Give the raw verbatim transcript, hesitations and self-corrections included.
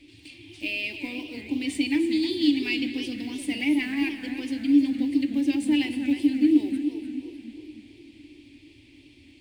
É, eu, eu comecei na mínima, e depois eu dou uma acelerada, depois eu diminuo um pouquinho, depois eu acelero um pouquinho de novo.